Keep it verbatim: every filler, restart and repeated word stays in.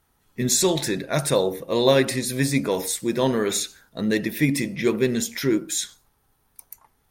Insulted, Ataulf allied his Visigoths with Honorius and they defeated Jovinus' troops.